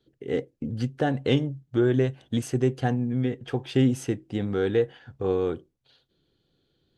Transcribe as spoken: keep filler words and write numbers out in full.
e, cidden en böyle lisede kendimi çok şey hissettiğim böyle